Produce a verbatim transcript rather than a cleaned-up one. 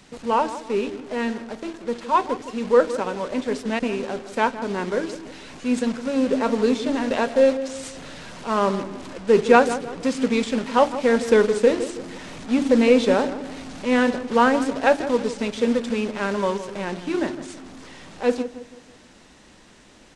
philosophy, and I think the topics he works on will interest many of S A C P A members. These include evolution and ethics, um, the just distribution of healthcare services, euthanasia, and lines of ethical distinction between animals and humans. As you